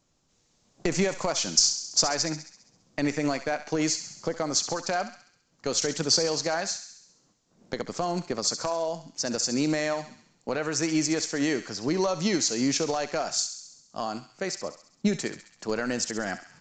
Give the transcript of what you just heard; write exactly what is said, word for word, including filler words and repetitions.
If you have questions, sizing, anything like that, please click on the support tab, go straight to the sales guys, pick up the phone, give us a call, send us an email, whatever's the easiest for you, because we love you, so you should like us on Facebook, YouTube, Twitter, and Instagram.